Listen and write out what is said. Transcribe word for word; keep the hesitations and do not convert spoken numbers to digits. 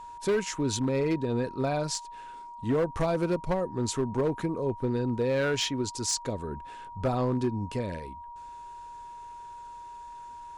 Search was made, and at last your private apartments were broken open, and there she was discovered, bound and gagged.